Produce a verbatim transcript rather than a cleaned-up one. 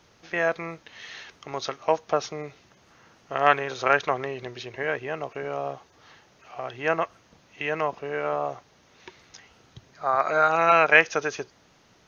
werden. Man muss halt aufpassen. Ah, nee, das reicht noch nicht. Ich nehme ein bisschen höher. Hier noch höher. Ja, hier noch, hier noch höher. Ja, äh, rechts hat es jetzt